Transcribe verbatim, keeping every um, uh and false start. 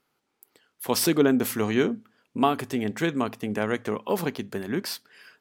For Ségolène de Fleurieu, Marketing and Trade Marketing Director of Reckitt Benelux,